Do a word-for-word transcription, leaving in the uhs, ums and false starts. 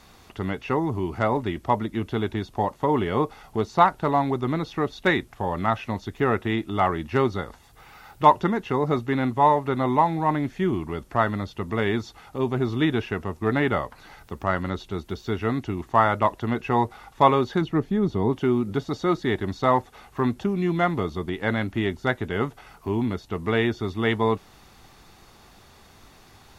Doctor Mitchell, who held the Public Utilities portfolio, was sacked along with the Minister of State for National Security, Larry Joseph. Doctor Mitchell has been involved in a long-running feud with Prime Minister Blaise over his leadership of Grenada. The Prime Minister's decision to fire Doctor Mitchell follows his refusal to disassociate himself from two new members of the N N P executive, whom Mister Blaise has labelled